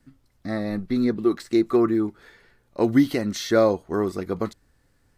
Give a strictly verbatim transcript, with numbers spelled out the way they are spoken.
and being able to scapegoat to a weekend show where it was like a bunch